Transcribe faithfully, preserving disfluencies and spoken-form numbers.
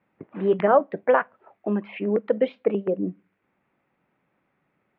Gie gau teplak om it fjoer te bestriden.